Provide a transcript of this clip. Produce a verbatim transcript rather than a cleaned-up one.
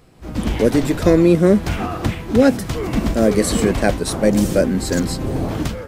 What did you call me, huh? What? Oh, I guess I should have tapped the Spidey button since